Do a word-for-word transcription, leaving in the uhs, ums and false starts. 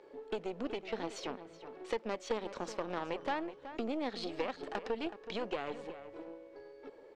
et des boues d'épuration. Cette matière est transformée en méthane, une énergie verte appelée biogaz.